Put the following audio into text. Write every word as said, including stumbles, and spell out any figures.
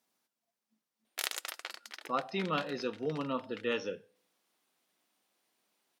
Fatima is a woman of the desert.